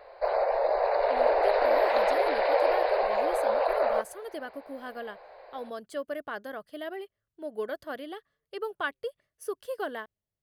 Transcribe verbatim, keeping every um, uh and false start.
ମୋତେ ପ୍ରାୟ ହଜାରେ ଲୋକ ଥିବା ଏକ ଗହଳି ସମ୍ମୁଖରେ ଭାଷଣ ଦେବାକୁ କୁହାଗଲା, ଆଉ ମଞ୍ଚ ଉପରେ ପାଦ ରଖିଲା ବେଳେ ମୋ ଗୋଡ଼ ଥରିଲା ଏବଂ ପାଟି ଶୁଖିଗଲା।